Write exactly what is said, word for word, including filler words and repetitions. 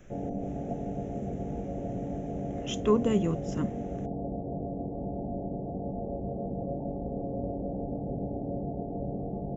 Что дается?